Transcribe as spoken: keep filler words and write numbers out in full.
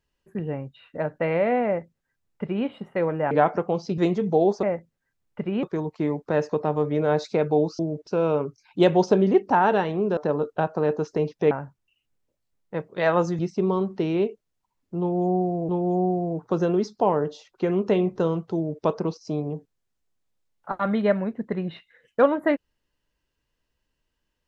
gente. É até triste você olhar para conseguir vender bolsa. É triste. Pelo que o P E S que eu estava vindo, acho que é bolsa. E é bolsa militar ainda, atletas têm que pegar. É, elas vivem se manter no, no fazendo esporte, porque não tem tanto patrocínio. Amiga, é muito triste. Eu não sei